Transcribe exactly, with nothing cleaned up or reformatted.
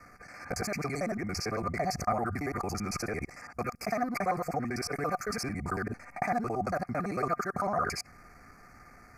Essentially, the cell of the gas tower vehicles in the city, but the can power from the electricity grid and the battery electric cars.